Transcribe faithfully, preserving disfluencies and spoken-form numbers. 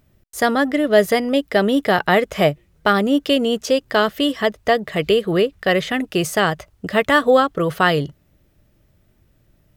समग्र वज़न में कमी का अर्थ है पानी के नीचे काफ़ी हद तक घटे हुए कर्षण के साथ घटा हुआ प्रोफ़ाइल।